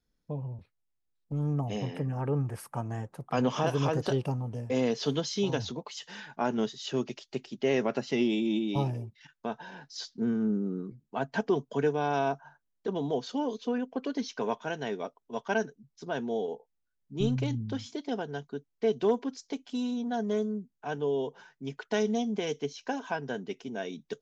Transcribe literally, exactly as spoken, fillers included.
うん、そんなん本当にええあるんですかね。ちょっあの、とは、犯罪、初めて聞いたので。えーそのシーンがすはごくし、あの、衝撃的で、い。は私い。は、すうん、まあ、多分これは、でももう、そう、そういうことでしかわからないわ、わからない、つまりもう、う人間とん。してではなくって、動物的な年、あの、肉体年齢でしか判断できないって